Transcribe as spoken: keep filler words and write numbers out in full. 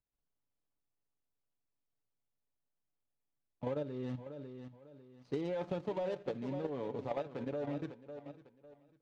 Órale, órale, órale. Sí, o sea, eso va dependiendo, o sea, va a depender obviamente